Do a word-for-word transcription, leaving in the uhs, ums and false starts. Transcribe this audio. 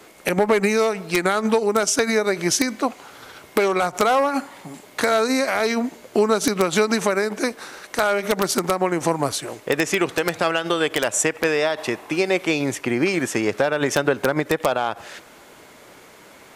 Hemos venido llenando una serie de requisitos, pero las trabas, cada día hay un, una situación diferente cada vez que presentamos la información. Es decir, usted me está hablando de que la C P D H tiene que inscribirse y está realizando el trámite para